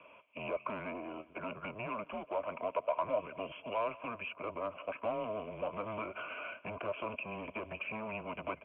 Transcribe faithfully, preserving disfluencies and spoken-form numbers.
Il n'y a que les, le, le mieux, le tout, quoi, en fin de compte, apparemment. Mais bon, courage pour le Beach Club, hein. Franchement, moi-même, une personne qui est habituée au niveau des boîtes